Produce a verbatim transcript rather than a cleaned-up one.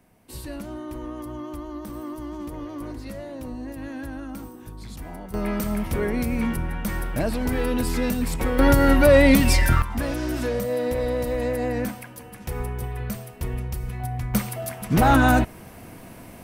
As our innocence pervades music, my